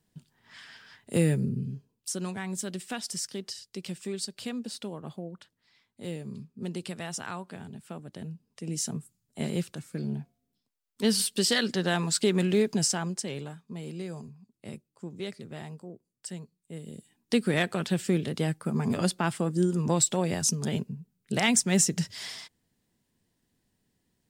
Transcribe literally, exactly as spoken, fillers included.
Øhm, så nogle gange så er det første skridt, det kan føles så kæmpestort og hårdt, øhm, men det kan være så afgørende for, hvordan det ligesom er efterfølgende. Jeg synes specielt det der måske med løbende samtaler med eleven, jeg kunne virkelig være en god ting. Øh, det kunne jeg godt have følt, at jeg kunne. Man kan også bare få at vide, hvor står jeg sådan rent læringsmæssigt.